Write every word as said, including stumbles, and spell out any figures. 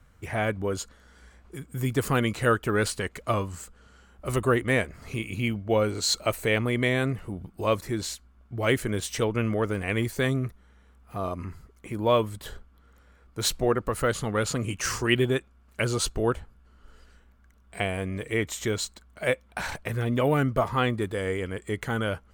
he had was the defining characteristic of of a great man. He he was a family man who loved his wife and his children more than anything. Um, he loved the sport of professional wrestling. He treated it as a sport. And it's just, I, and I know I'm behind today, and it, it kind of